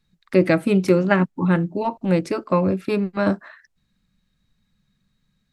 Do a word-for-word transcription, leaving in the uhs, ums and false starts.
Kể cả phim chiếu rạp của Hàn Quốc ngày trước có cái phim ờ,